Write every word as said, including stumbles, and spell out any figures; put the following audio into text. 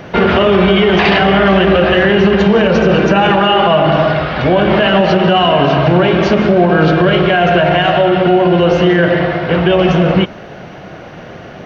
Oh, he is down early, but there is a twist to the Diorama. one thousand dollars. Great supporters, great guys to have on board with us here in Billings and the Peak.